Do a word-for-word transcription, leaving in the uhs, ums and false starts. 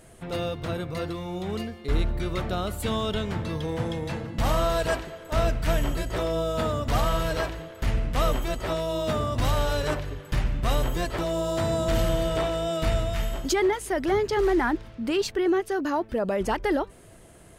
भर भरून एकवटा स्यो रंग हो। भारत अखंड तो भारत भव्य तो भारत भव्य तो। जेन्ना सगळ्यांच्या मनात देशप्रेमाचो भाव प्रबळ जातलो